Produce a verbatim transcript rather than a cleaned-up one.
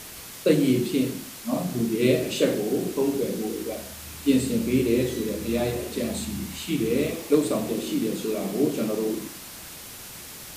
တည်ဖြင့်နော်လူရဲ့အချက်ကိုသုံးပယ်ဖို့အတွက်ပြင်ဆင်ပေးတယ်ဆိုတဲ့တရားရဲ့အကြံရှိရှိတယ်လှုပ်ဆောင်ချက်ရှိတယ်ဆိုတာကိုကျွန်တော်တို့